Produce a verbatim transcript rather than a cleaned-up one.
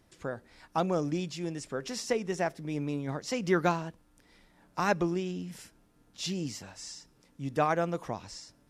prayer. I'm going to lead you in this prayer. Just say this after me and mean in your heart. Say, dear God, I believe, Jesus, you died on the cross